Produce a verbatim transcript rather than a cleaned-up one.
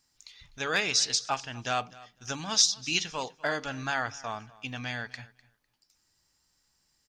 The race is often dubbed the most beautiful urban marathon in America.